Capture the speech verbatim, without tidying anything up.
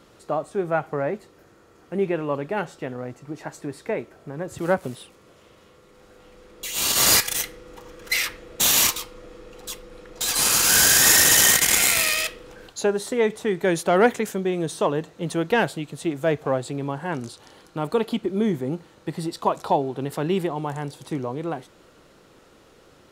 starts to evaporate, and you get a lot of gas generated which has to escape. Now let's see what happens. So the C O two goes directly from being a solid into a gas, and you can see it vaporising in my hands. Now I've got to keep it moving because it's quite cold, and if I leave it on my hands for too long it'll actually